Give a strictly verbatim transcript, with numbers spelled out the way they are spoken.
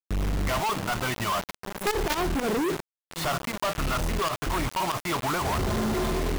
Gabon, Nandareñoak. Zerta, Berri? Sartin bat nazioarteko informazio bulegoan.